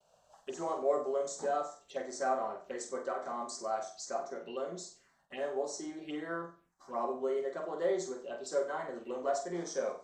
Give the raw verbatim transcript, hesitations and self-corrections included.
If you want more balloon stuff, check us out on facebook.com slash Scott Tripp Balloons. And we'll see you here probably in a couple of days with episode nine of the Balloon Blast Video Show.